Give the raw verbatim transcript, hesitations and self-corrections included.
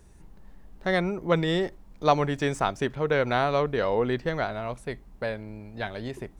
ถ้างั้นวันนี้เราโมทีจีนสามสิบเท่าเดิมนะแล้วเดี๋ยวลิเธียมกับอนาล็อกซิกเป็นอย่างละยี่สิบ